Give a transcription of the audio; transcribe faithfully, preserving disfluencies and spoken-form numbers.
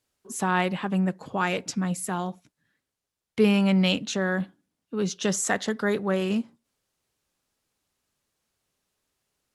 outside, having the quiet to myself, being in nature. It was just such a great way